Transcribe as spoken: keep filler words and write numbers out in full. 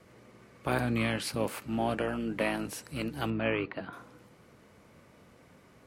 Pioneers of modern dance in America.